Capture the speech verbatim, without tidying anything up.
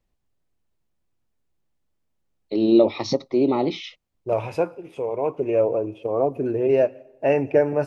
لو حسبت ايه معلش؟ لو حسبت السعرات اللي السعرات اللي هي ايا كان